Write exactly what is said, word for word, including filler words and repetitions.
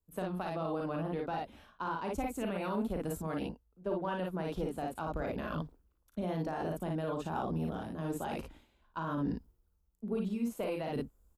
seven five zero, one one hundred. But uh, I texted my own kid this morning, the one of my kids that's up right now. And uh, that's my middle child, Mila. And I was like, um, would you say that it,